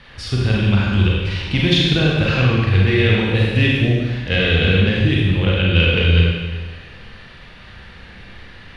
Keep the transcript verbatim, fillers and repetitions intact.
صفتها المحدودة. كيفاش ترى التحرك هذايا واهدافه؟ اهداف